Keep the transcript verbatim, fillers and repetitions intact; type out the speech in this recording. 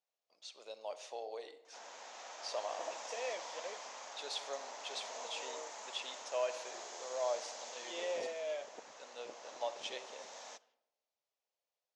It's within like four weeks. Somehow. Oh, damn, dude. Just from just from the cheap the cheap Thai food, the rice, and the noodles, yeah, and the and like the chicken.